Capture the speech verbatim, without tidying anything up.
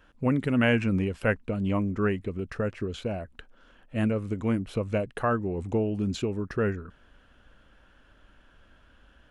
One can imagine the effect on young Drake of the treacherous act, and of the glimpse of that cargo of gold and silver treasure.